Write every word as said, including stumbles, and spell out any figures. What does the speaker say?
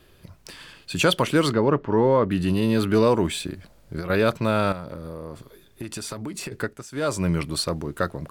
Сейчас пошли разговоры про объединение с Белоруссией. Вероятно, эти события как-то связаны между собой. Как вам